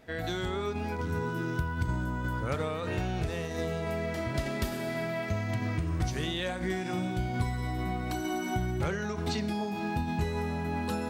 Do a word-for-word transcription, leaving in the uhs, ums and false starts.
걸었네. 죄악으로 얼룩진 몸